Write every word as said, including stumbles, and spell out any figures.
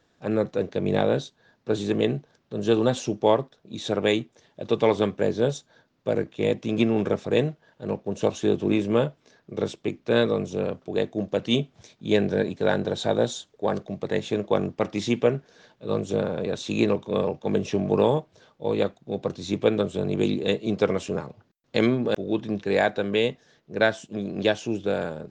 han anat encaminades precisament doncs, a donar suport i servei a totes les empreses perquè tinguin un referent en el Consorci de Turisme respecte doncs, a poder competir i, i quedar endreçades quan competeixen, quan participen, doncs, ja sigui en el, el Convention Bureau o ja o participen doncs, a nivell eh, internacional. Hem pogut crear també llaços de,